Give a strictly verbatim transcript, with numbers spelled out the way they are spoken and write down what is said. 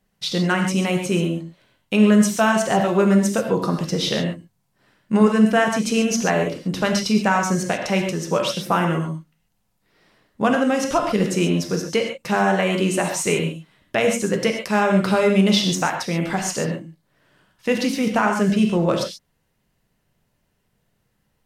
in nineteen eighteen, England's first ever women's football competition. More than thirty teams played and twenty-two thousand spectators watched the final. One of the most popular teams was Dick Kerr Ladies F C, based at the Dick Kerr and Co munitions factory in Preston. fifty-three thousand people watched